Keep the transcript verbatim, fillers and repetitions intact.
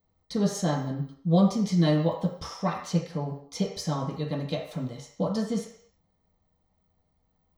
to a sermon wanting to know what the practical tips are that you're going to get from this. What does this